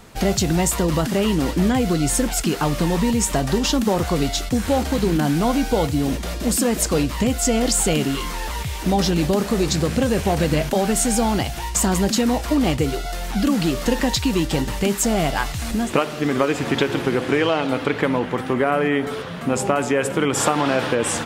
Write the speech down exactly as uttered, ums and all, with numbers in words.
Trećeg mesta u Bahreinu najbolji srpski automobilista Dušan Borković u pohodu na novi podijum u svetskoj T C R seriji. Može li Borković do prve pobede ove sezone? Saznaćemo u nedelju. Drugi trkački vikend T C R-a. Pratite me dvadeset četvrtog aprila na trkama u Portugaliji na stazi Estoril samo na R T S.